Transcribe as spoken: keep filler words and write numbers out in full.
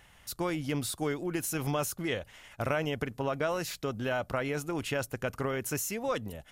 Ямской улицы в Москве. Ранее предполагалось, что для проезда участок откроется сегодня,